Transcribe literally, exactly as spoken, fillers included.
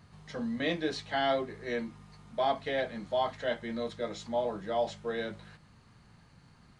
tremendous coyote and bobcat and fox trap, even though it's got a smaller jaw spread.